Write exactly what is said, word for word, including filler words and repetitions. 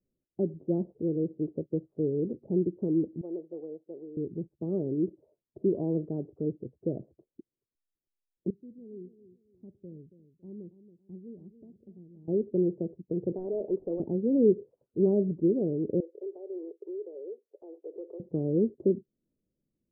a just relationship with food can become one of the ways that we respond to all of God's gracious gifts. And food really touches almost every aspect of our lives when we start to think about it. And so what I really love doing is inviting readers of biblical stories to